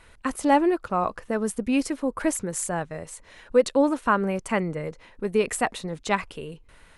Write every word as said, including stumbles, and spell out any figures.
At eleven o'clock there was the beautiful Christmas service, which all the family attended, with the exception of Jackie.